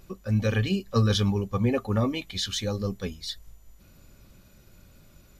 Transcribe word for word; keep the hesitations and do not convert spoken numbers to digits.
endarrerir el desenvolupament econòmic i social del país.